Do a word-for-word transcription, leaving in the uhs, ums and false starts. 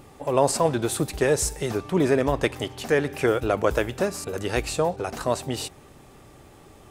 l'ensemble des dessous de caisse et de tous les éléments techniques, tels que la boîte à vitesse, la direction, la transmission.